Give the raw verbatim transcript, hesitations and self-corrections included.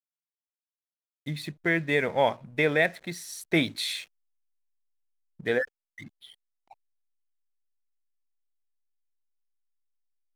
E se perderam. Ó, The Electric State. The Electric State.